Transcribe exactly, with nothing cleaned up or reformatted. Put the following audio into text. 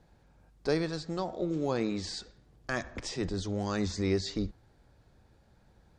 David has not always acted as wisely as he